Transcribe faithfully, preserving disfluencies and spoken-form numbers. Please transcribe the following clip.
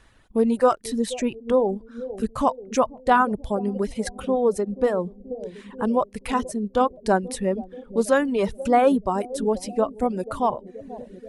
When he got to the street door, the cock dropped down upon him with his claws and bill, and what the cat and dog done to him was only a flay bite to what he got from the cock.